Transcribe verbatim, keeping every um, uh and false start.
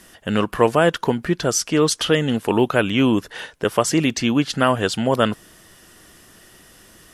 and will provide computer skills training for local youth. The facility, which now has more than